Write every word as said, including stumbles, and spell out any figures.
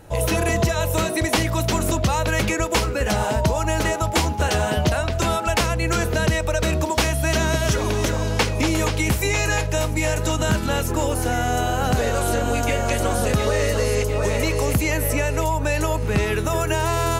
Ese rechazo hacia mis hijos por su padre que no volverá, con el dedo apuntarán, tanto hablarán y no estaré para ver cómo crecerán. Y yo quisiera cambiar todas las cosas, pero sé muy bien que no se puede, pues mi conciencia no me lo perdona.